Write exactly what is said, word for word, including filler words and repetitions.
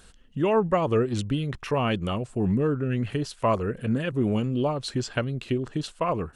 Your brother is being tried now for murdering his father, and everyone loves his having killed his father.